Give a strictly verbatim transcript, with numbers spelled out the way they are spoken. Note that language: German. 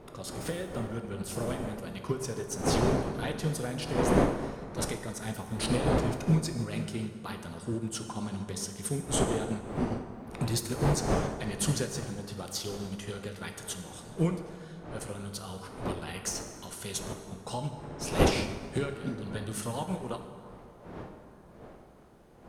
Podcast gefällt, dann würden wir uns freuen, wenn du eine kurze Rezension in iTunes reinstellst. Das geht ganz einfach und schnell und hilft uns im Ranking weiter nach oben zu kommen und besser gefunden zu werden und ist für uns eine zusätzliche Motivation, mit Hörgeld weiterzumachen. Und wir freuen uns auch über Likes auf facebook punkt com slash Hörgeld. Und wenn du Fragen oder